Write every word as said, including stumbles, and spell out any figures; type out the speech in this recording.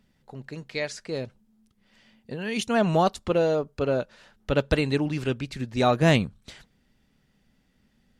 com quem quer se quer. Isto não é mote para, para, para prender o livre-arbítrio de alguém.